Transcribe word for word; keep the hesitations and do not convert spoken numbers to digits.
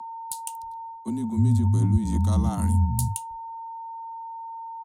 onígun méjì pẹ̀lú ìyíká láàrin.